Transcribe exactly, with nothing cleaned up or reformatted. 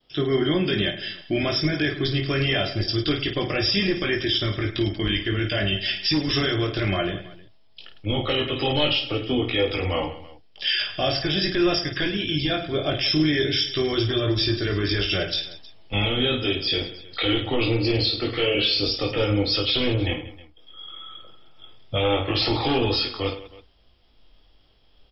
То ви в Лондоні, у мас-медіях узникла неясність. Ви тільки попросили політичного притулку в Великій Британії, ці вже його отримали? Ну, коли патломач, притулок я отримав. А скажіть, будь ласка, коли і як ви відчули, що з Білорусі треба з'їжджати? Ну, ведаеце, коли кожен день сутыкаешься с тотальным сочинением, прослуховывался